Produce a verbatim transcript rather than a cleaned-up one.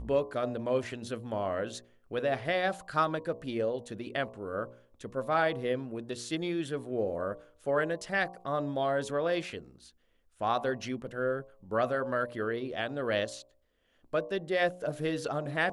book on the motions of Mars with a half-comic appeal to the Emperor to provide him with the sinews of war for an attack on Mars relations, Father Jupiter, Brother Mercury, and the rest, but the death of his unhappy